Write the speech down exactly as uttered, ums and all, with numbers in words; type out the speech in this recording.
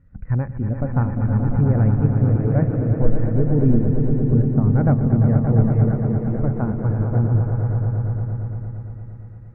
คณะศิลปศาสตร์มหาวิทยาลัยเทคโนโลยีราชมงคลธัญบุรีเปิดสอนระดับปริญญาโทในหลักสูตรศิลปศาสตร์มหาบัณฑิต